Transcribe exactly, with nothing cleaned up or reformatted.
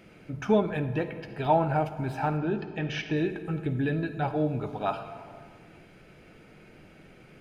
Turm entdeckt, grauenhaft misshandelt, entstellt und geblendet nach Rom gebracht.